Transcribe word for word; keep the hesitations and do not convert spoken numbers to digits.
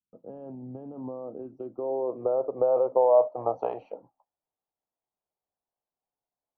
and minima is the goal of mathematical optimization.